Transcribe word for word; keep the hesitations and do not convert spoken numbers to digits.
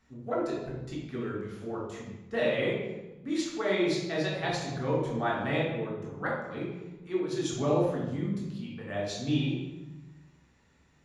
Want it particular before today, leastways as it has to go to my landlord directly, it was as well for you to keep it as me.